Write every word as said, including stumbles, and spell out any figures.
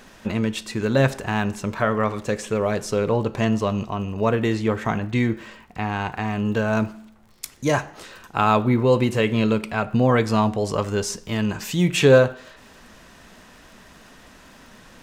an image to the left and some paragraph of text to the right. So it all depends on, on what it is you're trying to do. Uh, and uh, yeah, uh, we will be taking a look at more examples of this in future.